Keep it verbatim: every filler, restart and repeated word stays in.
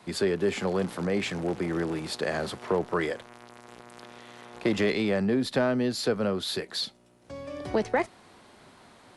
You say additional information will be released as appropriate. K J E N News Time is seven oh six. With rec